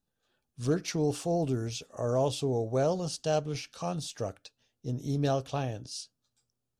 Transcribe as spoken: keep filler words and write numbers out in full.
Virtual folders are also a well-established construct in email clients.